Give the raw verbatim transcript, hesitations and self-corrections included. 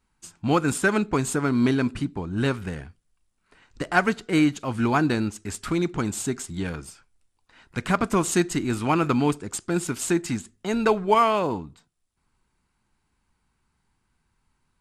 More than seven point seven million people live there. The average age of Luandans is twenty point six years. The capital city is one of the most expensive cities in the world.